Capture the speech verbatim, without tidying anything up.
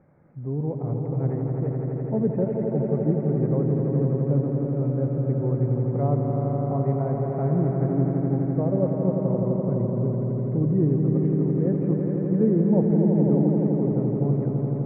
Duro Anton Arecchie, ove češki kompozitori rođeni od sedamsto sedamdesete godine u Pragu, ali najznačajniji period svog stvaralaštva sa obostranih studije je završio u Beču, gde je imao prilike da uči kod Antonija